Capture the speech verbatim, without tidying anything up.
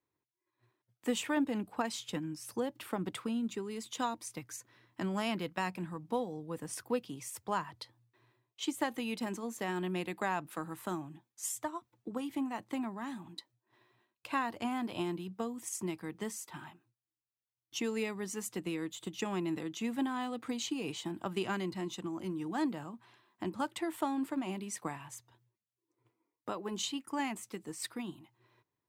The shrimp in question slipped from between Julia's chopsticks and landed back in her bowl with a squicky splat. She set the utensils down and made a grab for her phone. Stop waving that thing around. Kat and Andy both snickered this time. Julia resisted the urge to join in their juvenile appreciation of the unintentional innuendo and plucked her phone from Andy's grasp. But when she glanced at the screen,